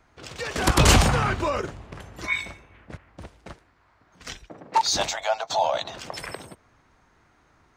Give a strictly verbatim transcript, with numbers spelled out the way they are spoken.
Get down! Sniper! Sentry gun deployed.